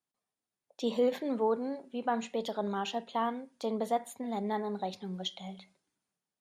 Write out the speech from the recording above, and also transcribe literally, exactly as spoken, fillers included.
Die Hilfen wurden, wie beim späteren Marshallplan, den besetzten Ländern in Rechnung gestellt.